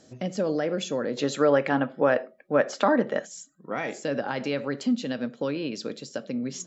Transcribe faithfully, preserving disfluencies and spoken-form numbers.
And so a labor shortage is really kind of what, what started this. Right. So the idea of retention of employees, which is something we